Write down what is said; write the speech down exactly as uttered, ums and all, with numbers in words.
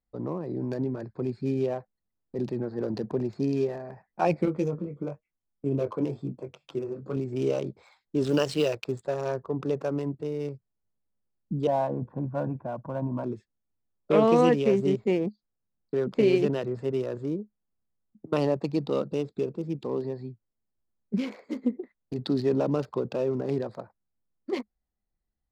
¿no? Hay un animal policía, el rinoceronte policía. Ay, creo que esa película. Y una conejita que quiere ser policía y, y es una ciudad que está completamente ya hecha y fabricada por animales. Creo que Oh, sería sí, sí, así. sí. Creo que ese Sí. escenario sería así. Imagínate que todo te despiertes y todo sea así. Y tú seas la mascota de una jirafa.